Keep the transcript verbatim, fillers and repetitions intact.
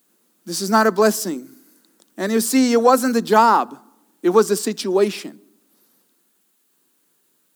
This is not a blessing. And you see, it wasn't the job. It was the situation.